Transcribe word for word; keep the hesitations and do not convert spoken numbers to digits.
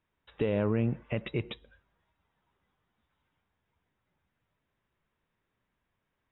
staring at it.